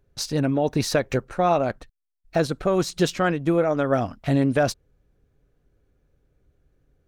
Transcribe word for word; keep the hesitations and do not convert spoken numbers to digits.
in a multi-sector product, as opposed to just trying to do it on their own and invest